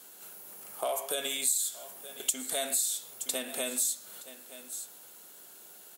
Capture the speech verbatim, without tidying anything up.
half pennies, a two pence, ten pence,